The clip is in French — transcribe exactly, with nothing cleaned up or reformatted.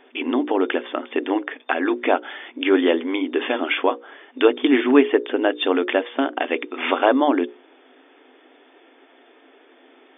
et non pour le clavecin. C'est donc à Luca Guglielmi de faire un choix. Doit-il jouer cette sonate sur le clavecin avec vraiment le